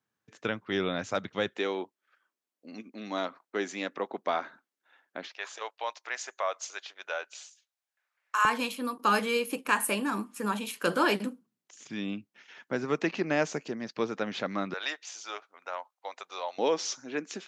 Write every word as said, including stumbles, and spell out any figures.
tranquilo, né, sabe que vai ter o um uma coisinha pra ocupar. Acho que esse é o ponto principal dessas atividades. A gente não pode ficar sem não, senão a gente fica doido. Sim. Mas eu vou ter que ir nessa que a minha esposa tá me chamando ali, preciso dar conta do almoço, a gente se